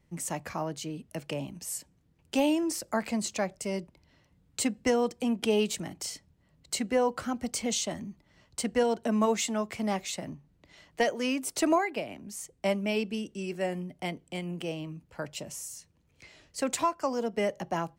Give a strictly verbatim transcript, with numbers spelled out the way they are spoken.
psychology of games. Games are constructed to build engagement, to build competition, to build emotional connection that leads to more games and maybe even an in-game purchase. So talk a little bit about